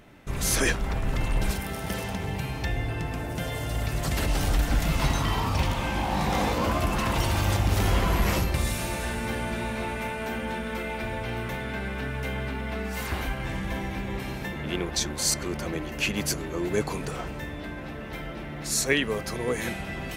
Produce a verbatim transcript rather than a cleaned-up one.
そや。命を救うためにキリツグが埋め込んだセイバーとの縁。